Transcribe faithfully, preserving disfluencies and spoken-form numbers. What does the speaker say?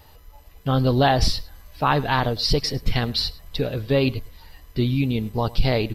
Nonetheless, five out of six attempts to evade the Union blockade